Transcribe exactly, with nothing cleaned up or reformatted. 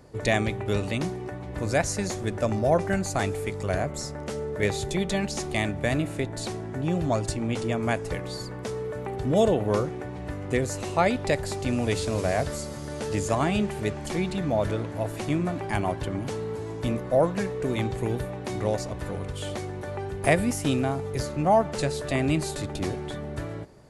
Academic building possesses with the modern scientific labs where students can benefit new multimedia methods. Moreover, there's high-tech stimulation labs designed with three D model of human anatomy in order to improve growth approach. Avicenna is not just an institute,